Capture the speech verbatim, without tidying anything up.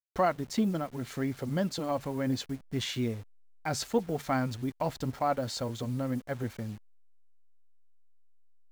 proudly teaming up with Free for Mental Health Awareness Week this year. As football fans, we often pride ourselves on knowing everything.